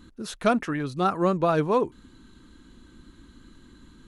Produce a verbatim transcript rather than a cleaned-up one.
This country is not run by vote.